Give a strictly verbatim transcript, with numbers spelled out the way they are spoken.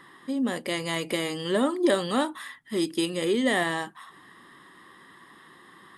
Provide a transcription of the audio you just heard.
Khi mà càng ngày càng lớn dần á, thì chị nghĩ là